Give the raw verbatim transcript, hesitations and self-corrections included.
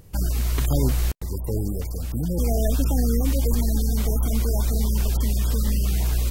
Jokowi Argentina.